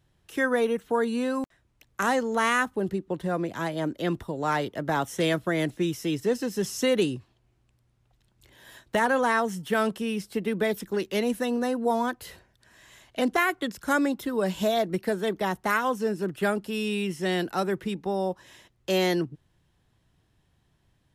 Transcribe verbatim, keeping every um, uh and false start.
curated for you. I laugh when people tell me I am impolite about San Fran feces. This is a city that allows junkies to do basically anything they want. In fact, it's coming to a head because they've got thousands of junkies and other people in